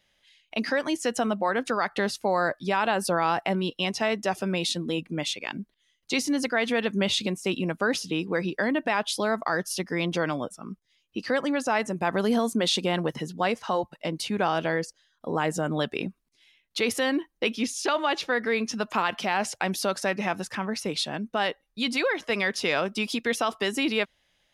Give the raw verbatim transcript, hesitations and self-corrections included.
and currently sits on the board of directors for Yad Azara and the Anti-Defamation League Michigan. Jason is a graduate of Michigan State University, where he earned a Bachelor of Arts degree in journalism. He currently resides in Beverly Hills, Michigan, with his wife, Hope, and two daughters, Eliza and Libby. Jason, thank you so much for agreeing to the podcast. I'm so excited to have this conversation, but you do a thing or two. Do you keep yourself busy? Do you have